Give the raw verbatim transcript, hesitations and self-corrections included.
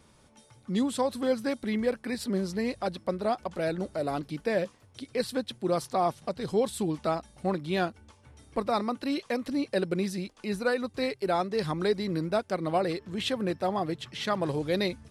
New south Wales ਦੇ premier Chris means ਨੇ ਅੱਜ ਪੰਦਰਾਂ ਅਪ੍ਰੈਲ ਨੂੰ ਐਲਾਨ ਕੀਤਾ ਹੈ ਕਿ ਇਸ ਵਿੱਚ ਪੂਰਾ ਸਟਾਫ ਅਤੇ ਹੋਰ ਸਹੂਲਤਾਂ ਹੋਣਗੀਆਂ। ਪ੍ਰਧਾਨ ਮੰਤਰੀ ਐਂਥਨੀ ਐਲਬਨੀਜ਼ੀ ਇਜ਼ਰਾਈਲ ਉੱਤੇ ਈਰਾਨ ਦੇ ਹਮਲੇ ਦੀ ਨਿੰਦਾ ਕਰਨ ਵਾਲੇ ਵਿਸ਼ਵ ਨੇਤਾਵਾਂ ਵਿੱਚ ਸ਼ਾਮਲ ਹੋ ਗਏ ਨੇ।